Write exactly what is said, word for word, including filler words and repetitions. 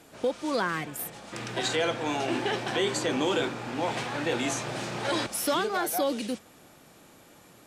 populares. Recheada com bacon, cenoura, nossa, é uma delícia. Só no açougue do